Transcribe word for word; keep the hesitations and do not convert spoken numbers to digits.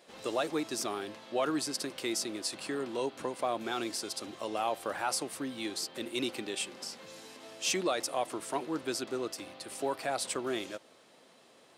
The lightweight design, water-resistant casing, and secure low-profile mounting system allow for hassle-free use in any conditions. Shoe lights offer frontward visibility to forecast terrain